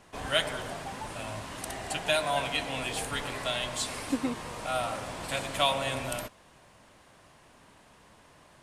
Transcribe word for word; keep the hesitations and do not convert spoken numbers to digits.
record. Uh, took that long to get one of these freaking things. uh, had to call in. Uh,